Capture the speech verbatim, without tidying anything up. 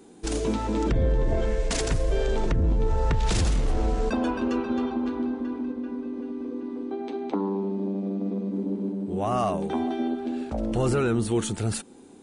Wow. Pozdravljam zvučnu transformaciju.